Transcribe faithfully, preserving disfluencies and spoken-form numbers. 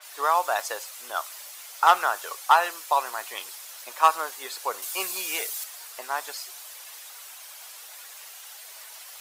Through all that says, no, I'm not a joke. I'm following my dreams. And Cosmo is here supporting me. And he is. And I just...